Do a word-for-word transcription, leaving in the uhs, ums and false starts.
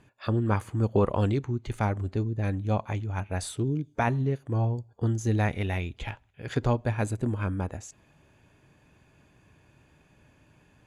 همون مفهوم قرآنی بود که فرموده بودن یا ایها الرسول بلغ ما انزل الیک، خطاب به حضرت محمد است.